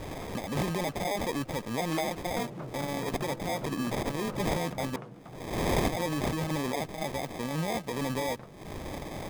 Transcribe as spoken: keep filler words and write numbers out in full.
Now, this is going to cause that you take one laptop, and it's going to cause that you three percent of the... Now that we see how many laptops actually in here, we're going to go up